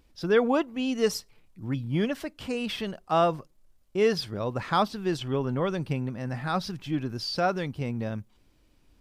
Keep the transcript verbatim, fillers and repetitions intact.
So there would be this reunification of Israel, the house of Israel, the northern kingdom, and the house of Judah, the southern kingdom,